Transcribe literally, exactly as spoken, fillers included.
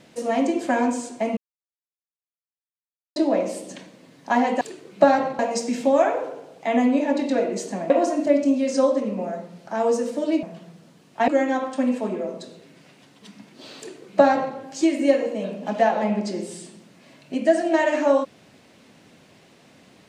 land in France and to waste. I had done, but done this before, and I knew how to do it this time. I wasn't thirteen years old anymore. I was a fully, I'm a grown-up twenty-four-year-old. But here's the other thing about languages. It doesn't matter how